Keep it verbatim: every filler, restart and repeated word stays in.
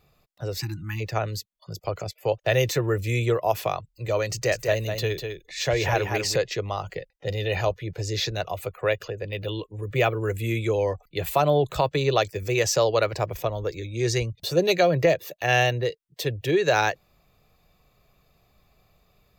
as I've said it many times on this podcast before, they need to review your offer and go into depth. They, they need to, to show you show how to how research to re- your market. They need to help you position that offer correctly. They need to be able to review your, your funnel copy, like the V S L, whatever type of funnel that you're using. So then they go in depth. And to do that,